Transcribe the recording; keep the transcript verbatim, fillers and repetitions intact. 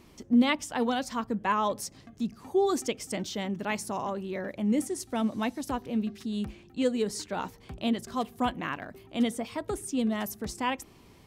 Next, I want to talk about the coolest extension that I saw all year, and this is from Microsoft M V P Elio Struff, and it's called Front Matter, and it's a headless C M S for static